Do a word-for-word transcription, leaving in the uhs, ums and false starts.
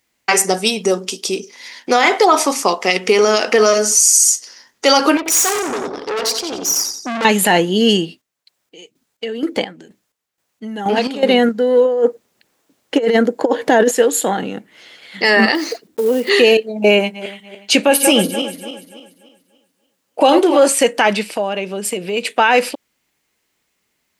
da vida, o que que... Não é pela fofoca, é pela, pelas, pela conexão humana. Eu acho que é isso. Mas aí, eu entendo. Não uhum. é querendo, querendo cortar o seu sonho. É. Porque, tipo assim, quando você tá de fora e você vê, tipo, ai,